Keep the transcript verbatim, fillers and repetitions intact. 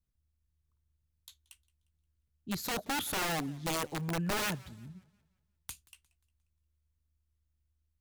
ìsọkúsọ ò yẹ ọmọlúàbí.